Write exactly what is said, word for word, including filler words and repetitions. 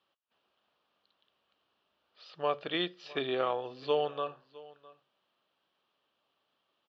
смотреть сериал зона